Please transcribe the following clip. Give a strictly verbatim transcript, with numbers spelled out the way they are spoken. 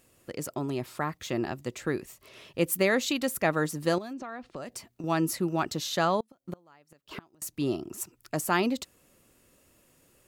is only a fraction of the truth. It's there she discovers villains are afoot, ones who want to shelve the lives of countless beings. Assigned to